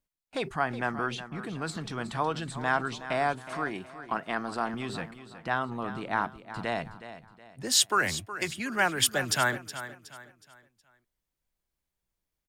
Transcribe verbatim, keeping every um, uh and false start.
Hey Prime members, you can listen to Intelligence Matters ad-free on Amazon Music. Download the app today. This spring, if you'd rather spend time...